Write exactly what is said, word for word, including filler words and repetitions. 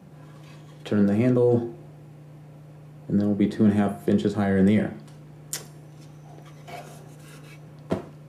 turn the handle, and then we'll be two and a half inches higher in the air.